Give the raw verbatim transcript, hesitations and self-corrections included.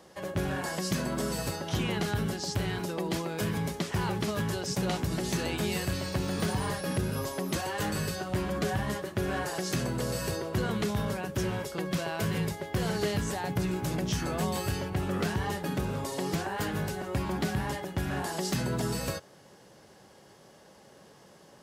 Can't understand a word, half of the stuff I'm saying. Radical, radical, radical. The more I talk about it, the less I do control. Radical, radical, radical.